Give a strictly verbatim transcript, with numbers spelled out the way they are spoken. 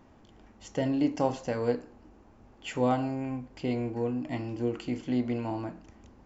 Stanley Toft Stewart Chuan Keng Boon and Zulkifli Bin Mohamed